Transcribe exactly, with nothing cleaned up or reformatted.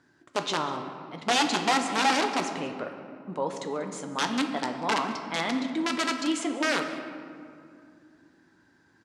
The job, advantage less Heliotis paper, both to earn some money that I want and do a bit of decent work.